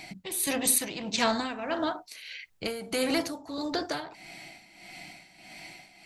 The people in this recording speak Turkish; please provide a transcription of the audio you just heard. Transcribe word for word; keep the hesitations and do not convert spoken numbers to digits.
Bir sürü bir sürü imkanlar var ama e, devlet okulunda da